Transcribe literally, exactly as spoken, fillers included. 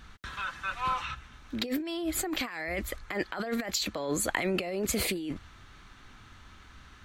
Give me some carrots and other vegetables I'm going to feed